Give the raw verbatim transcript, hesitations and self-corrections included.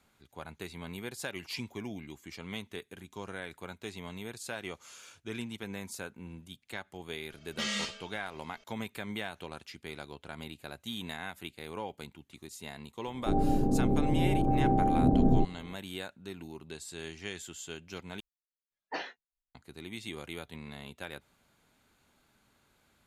il quarantesimo anniversario, il cinque luglio ufficialmente ricorrerà il quarantesimo anniversario dell'indipendenza di Capo Verde dal Portogallo. Ma come è cambiato l'arcipelago tra America Latina, Africa e Europa in tutti questi anni? Colomba Sanpalmieri ne ha parlato con Maria de Lourdes Jesus, giornalista anche televisivo, arrivato in Italia